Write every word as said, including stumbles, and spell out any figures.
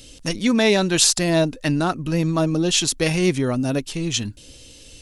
that you may understand and not blame my malicious behavior on that occasion.